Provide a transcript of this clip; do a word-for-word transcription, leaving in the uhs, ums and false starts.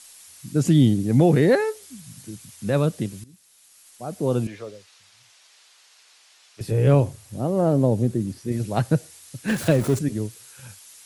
Assim, morrer leva tempo, viu? Quatro horas de jogar. Esse é eu, lá na noventa e seis lá. Aí conseguiu.